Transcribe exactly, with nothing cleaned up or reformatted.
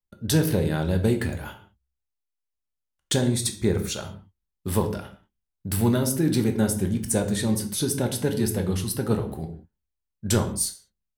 Jeffreya Lee Bakera. Część pierwsza. Woda. dwunastego do dziewiętnastego lipca tysiąc trzysta czterdziestego szóstego roku. Jones.